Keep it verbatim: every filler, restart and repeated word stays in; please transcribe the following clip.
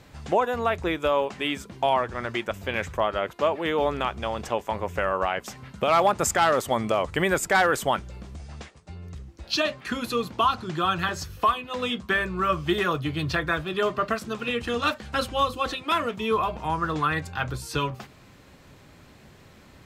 More than likely though, these are going to be the finished products, but we will not know until Funko Fair arrives. But I want the Skyrus one though. Give me the Skyrus one. Jet Kuso's Bakugan has finally been revealed. You can check that video by pressing the video to your left, as well as watching my review of Armored Alliance episode